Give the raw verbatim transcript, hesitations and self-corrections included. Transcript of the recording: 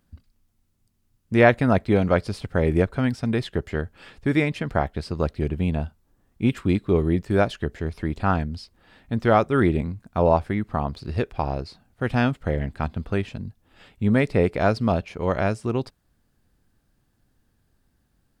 The Yadkin Lectio invites us to pray the upcoming Sunday Scripture through the ancient practice of Lectio Divina. Each week we will read through that Scripture three times, and throughout the reading I will offer you prompts to hit pause for a time of prayer and contemplation. You may take as much or as little time